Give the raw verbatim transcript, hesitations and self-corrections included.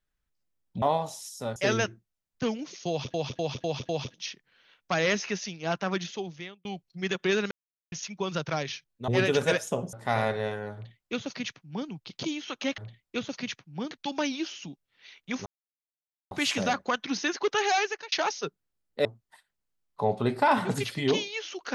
Nossa, Ela é sei. tão for, for, for, for- forte. Parece que assim, ela tava dissolvendo comida presa na minha cinco anos atrás. Não, Ela, muita tipo, ela- decepção. Cara. Eu só fiquei tipo, mano, o que que é isso aqui? Eu só fiquei tipo, mano, toma isso. E eu fui pesquisar Nossa. quatrocentos e cinquenta reais a cachaça. É complicado, Eu fiquei tipo, que viu? isso, cara?